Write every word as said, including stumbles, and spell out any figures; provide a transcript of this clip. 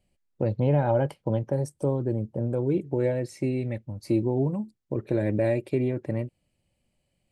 Pues mira, ahora que comentas esto de Nintendo Wii, voy a ver si me consigo uno, porque la verdad he querido tener